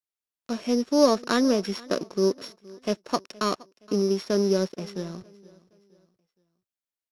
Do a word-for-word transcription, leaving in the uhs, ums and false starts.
A handful of unregistered groups have popped up in recent years as well.